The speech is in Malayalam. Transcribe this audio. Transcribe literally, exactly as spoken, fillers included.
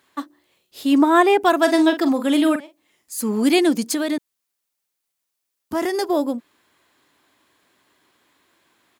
ഹിമാലയ പർവ്വതങ്ങൾക്ക് മുകളിലൂടെ സൂര്യൻ ഉദിച്ചു വരുന്നു. പറന്നു പോകും.